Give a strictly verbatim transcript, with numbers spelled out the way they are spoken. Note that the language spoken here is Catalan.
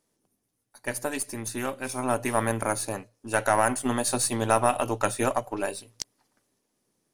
Aquesta distinció és relativament recent, ja que abans només s'assimilava educació a col·legi.